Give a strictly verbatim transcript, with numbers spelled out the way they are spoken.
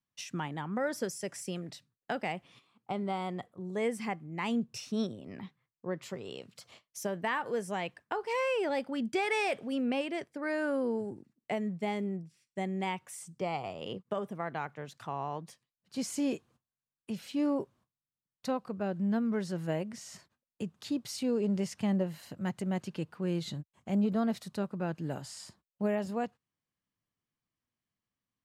my number. So six seemed okay. And then Liz had nineteen retrieved. So that was like, okay, like we did it. We made it through. And then the next day, both of our doctors called. But you see, if you talk about numbers of eggs, it keeps you in this kind of mathematical equation. And you don't have to talk about loss. Whereas what